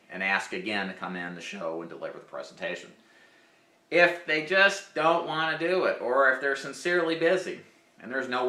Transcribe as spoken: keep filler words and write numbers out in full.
and ask again to come in the show and deliver the presentation. If they just don't want to do it, or if they're sincerely busy and there's no